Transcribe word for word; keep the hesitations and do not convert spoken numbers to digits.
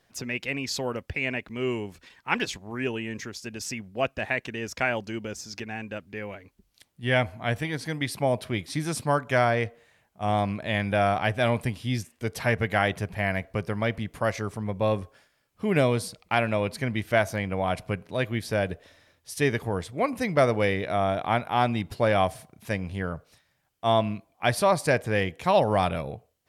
to make any sort of panic move. I'm just really interested to see what the heck it is Kyle Dubas is going to end up doing. Yeah, I think it's going to be small tweaks. He's a smart guy, um, and uh, I, I don't think he's the type of guy to panic, but there might be pressure from above. Who knows? I don't know. It's going to be fascinating to watch, but like we've said, stay the course. One thing, by the way, uh, on, on the playoff thing here, um, I saw a stat today. Colorado